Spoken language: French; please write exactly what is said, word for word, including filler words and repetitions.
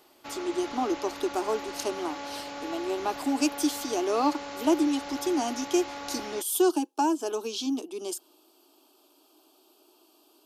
Immédiatement le porte-parole du Kremlin. Emmanuel Macron rectifie alors. Vladimir Poutine a indiqué qu'il ne serait pas à l'origine d'une escalade.